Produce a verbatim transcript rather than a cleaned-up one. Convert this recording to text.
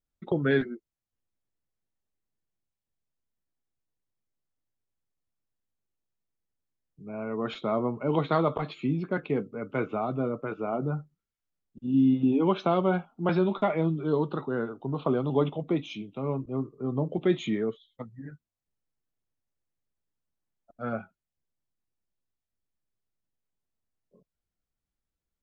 Comer. Né? Eu gostava, eu gostava da parte física, que é, é pesada, era pesada, e eu gostava, mas eu nunca, eu, eu- outra coisa, como eu falei, eu não gosto de competir, então eu, eu, eu não competi, eu sabia, é,